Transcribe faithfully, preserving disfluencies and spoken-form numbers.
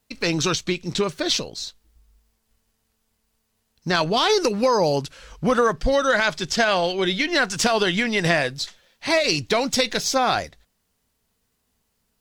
things or speaking to officials. Now, why in the world would a reporter have to tell, would a union have to tell their union heads, hey, don't take a side?